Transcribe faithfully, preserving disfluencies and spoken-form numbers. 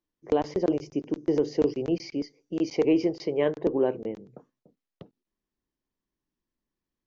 classes a l'institut des dels seus inicis i hi segueix ensenyant regularment.